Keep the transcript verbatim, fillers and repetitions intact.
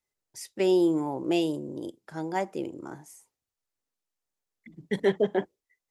スペインをメインに考えてみます。